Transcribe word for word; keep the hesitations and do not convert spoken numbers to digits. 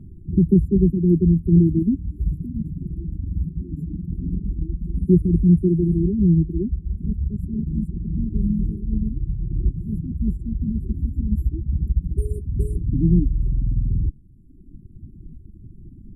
पच्चीस के साथ आइटम एक्सचेंज हो जाएगी। ये साढ़े पाँच सौ रुपये का रहेगा मीटर का। जी